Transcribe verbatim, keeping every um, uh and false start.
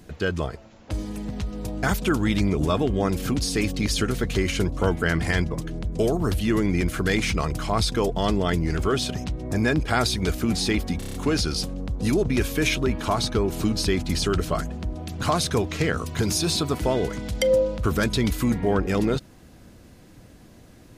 deadline. After reading the Level one Food Safety Certification Program Handbook or reviewing the information on Costco Online University and then passing the food safety quizzes, you will be officially Costco Food Safety Certified. Costco Care consists of the following: preventing foodborne illness,